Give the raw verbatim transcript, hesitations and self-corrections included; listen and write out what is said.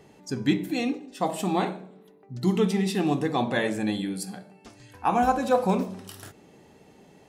So between সবসময় দুটো জিনিসের মধ্যে কম্প্যারিজনে ইউজ হয়। আমার হাতে যখন